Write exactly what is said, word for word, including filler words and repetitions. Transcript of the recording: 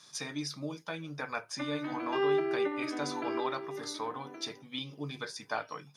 Ricevis multajn internaciajn honorojn kaj estas honora profesoro ĉe kvin universitatoj.